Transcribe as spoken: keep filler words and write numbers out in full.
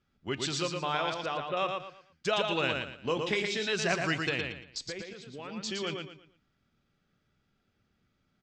which is a mile south of Dublin. Location is everything. Spaces one, two, and...